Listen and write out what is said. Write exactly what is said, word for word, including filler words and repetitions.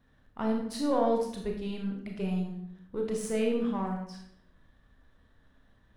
I am too old to begin again with the same heart.